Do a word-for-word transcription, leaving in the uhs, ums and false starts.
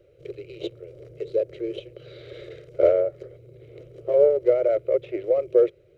to the East Rim. Is that true, sir? Uh, oh, God, I thought she's one person.